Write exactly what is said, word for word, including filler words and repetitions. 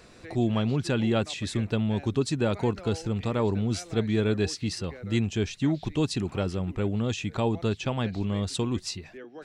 cu mai mulți aliați și suntem cu toții de acord că strâmtoarea Ormuz trebuie redeschisă. Din ce știu, cu toții lucrează împreună și caută cea mai bună soluție.